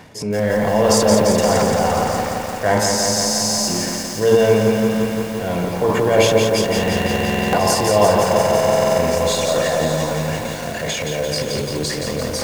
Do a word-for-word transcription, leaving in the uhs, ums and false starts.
And there, all the stuff we've been talking about, practice, rhythm, um, chord progression, and I'll see you all at